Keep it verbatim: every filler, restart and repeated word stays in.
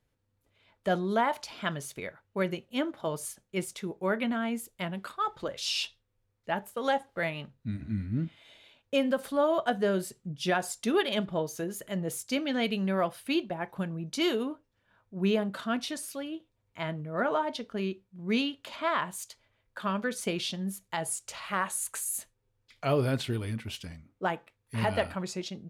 The left hemisphere, where the impulse is to organize and accomplish. That's the left brain. Mm-hmm. In the flow of those just do it impulses and the stimulating neural feedback when we do, we unconsciously and neurologically recast conversations as tasks. Oh, that's really interesting. Like, yeah. I had that conversation.